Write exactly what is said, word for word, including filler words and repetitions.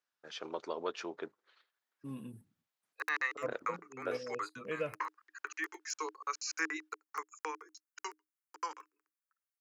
عشان ما اتلخبطش وكده. إمم، إمم. طب اسمه إيه ده؟